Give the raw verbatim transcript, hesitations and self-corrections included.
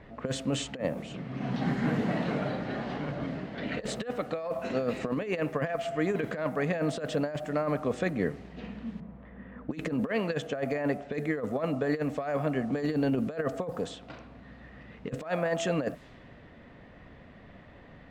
Christmas stamps. It's difficult uh, for me and perhaps for you to comprehend such an astronomical figure. We can bring this gigantic figure of one billion five hundred million into better focus if I mention that